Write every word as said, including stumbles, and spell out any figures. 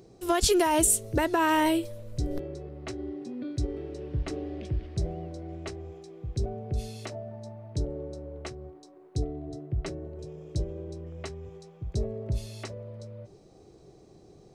Watching, guys. Bye bye.